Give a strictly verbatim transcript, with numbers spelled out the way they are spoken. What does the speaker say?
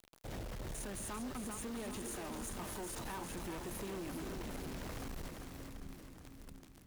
So some of the ciliated cells are forced out of the epithelium.